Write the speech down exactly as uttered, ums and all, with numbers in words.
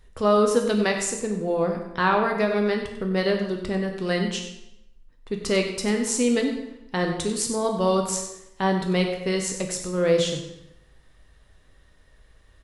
Close of the Mexican War, our government permitted Lieutenant Lynch to take ten seamen and two small boats and make this exploration.